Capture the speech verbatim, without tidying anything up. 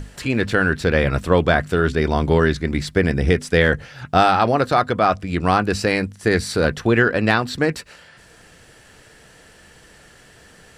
Tina Turner today on a Throwback Thursday. Longoria is going to be spinning the hits there. Uh, I want to talk about the Ron DeSantis uh, Twitter announcement.